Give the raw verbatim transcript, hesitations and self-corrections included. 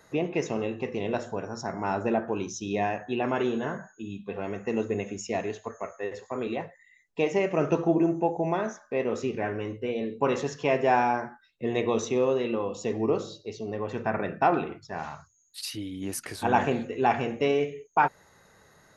bien, que son el que tienen las Fuerzas Armadas de la Policía y la Marina, y pues obviamente los beneficiarios por parte de su familia, que ese de pronto cubre un poco más, pero sí, realmente, el, por eso es que allá el negocio de los seguros es un negocio tan rentable, o sea, sí, es que es a una... la gente, la gente paga